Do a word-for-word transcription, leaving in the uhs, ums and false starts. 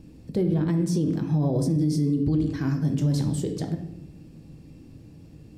对比较安静，然后甚至是你不理他，他可能就会想要睡觉。